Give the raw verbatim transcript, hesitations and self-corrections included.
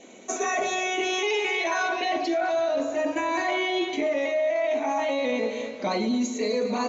कैसे